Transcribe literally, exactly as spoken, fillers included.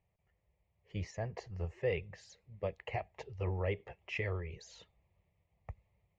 He sent the figs, but kept the ripe cherries.